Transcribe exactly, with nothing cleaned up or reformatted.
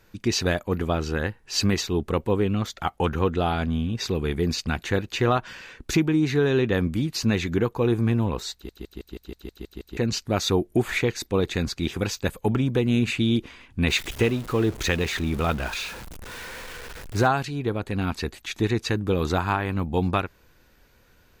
Díky své odvaze, smyslu pro povinnost a odhodlání, slovy Winstona Churchilla, přiblížili lidem víc než kdokoliv v minulosti. Společenstva jsou u všech společenských vrstev oblíbenější než kterýkoliv předešlý vladař. V září devatenáct set čtyřicet bylo zahájeno bombardování